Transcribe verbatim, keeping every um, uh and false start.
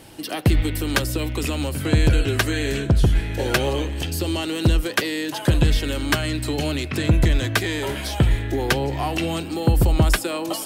I keep it to myself cause I'm afraid of the rich. Oh, some man will never age, conditioning mind to only think in a cage. Whoa, I want more for myself.